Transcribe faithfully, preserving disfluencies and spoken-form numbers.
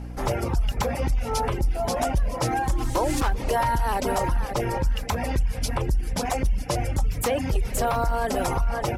Oh my God, oh. Take it all, oh.